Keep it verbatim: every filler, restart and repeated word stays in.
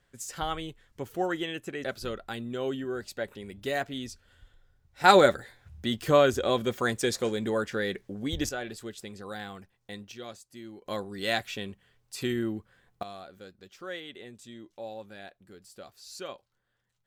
It's Tommy. Before we get into today's episode, I know you were expecting the Gappies. However, because of the Francisco Lindor trade, we decided to switch things around and just do a reaction to uh, the, the trade and to all that good stuff. So,